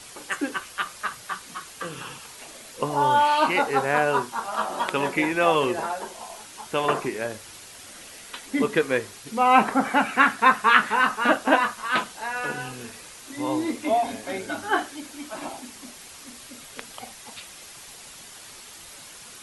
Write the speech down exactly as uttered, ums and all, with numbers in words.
Oh, shit in hell. Someone look at your nose. Someone look at you. Look at me. Oh. Oh,